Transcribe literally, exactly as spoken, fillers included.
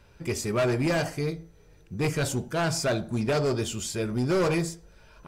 que se va de viaje, deja su casa al cuidado de sus servidores,